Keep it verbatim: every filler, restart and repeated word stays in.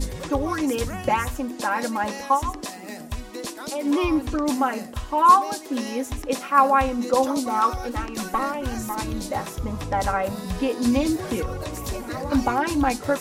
storing it back inside of my policy. And then through my policies is how I am going out and I am buying my investments that I'm getting into. And how I'm buying my crypto